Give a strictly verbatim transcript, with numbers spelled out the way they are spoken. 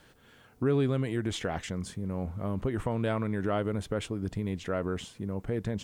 really limit your distractions, you know, um, put your phone down when you're driving, especially the teenage drivers, you know, pay attention